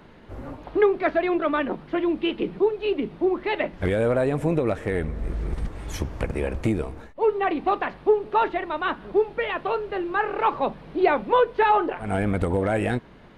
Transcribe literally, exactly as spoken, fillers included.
Nunca seré un romano. Soy un Kikin, un Jedi, un Heber. La vida de Brian fue un doblaje súper divertido. Un narizotas, un kosher mamá, un peatón del Mar Rojo y a mucha honra. Bueno, a mí me tocó Brian.